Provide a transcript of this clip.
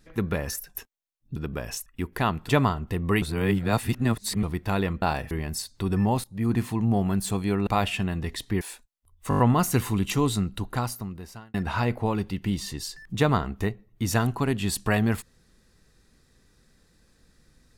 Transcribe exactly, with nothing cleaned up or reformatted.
The best. The best. You come to Diamante brings a fitness of Italian experience to the most beautiful moments of your passion and experience. From masterfully chosen to custom design and high quality pieces, Diamante is Anchorage's premier